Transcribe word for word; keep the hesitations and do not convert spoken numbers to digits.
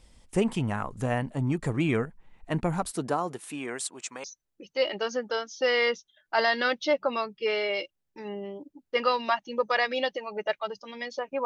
thinking out then a new career and perhaps to dull the fears which may... ¿Viste? Entonces, entonces, a la noche es como que mmm, tengo más tiempo para mí, no tengo que estar contestando mensajes.